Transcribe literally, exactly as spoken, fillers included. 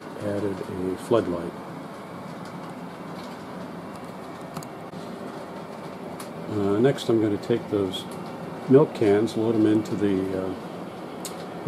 added a floodlight. Uh, next I'm going to take those milk cans, load them into the uh,